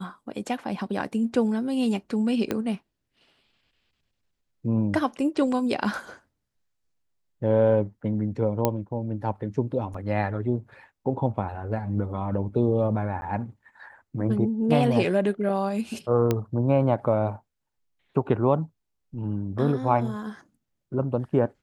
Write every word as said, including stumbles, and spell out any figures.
Vậy chắc phải học giỏi tiếng Trung lắm mới nghe nhạc Trung mới hiểu nè. Ừ. Có học tiếng Trung không vợ? Ờ, mình bình thường thôi, mình không mình học tiếng Trung tự học ở nhà thôi chứ cũng không phải là dạng được ờ, đầu tư bài bản. Mình thì Mình nghe nghe là nhạc. hiểu là được rồi. Ừ, mình nghe nhạc uh, Châu Kiệt Luân, ừ, Vương Lực Hoành, À, Lâm Tuấn Kiệt.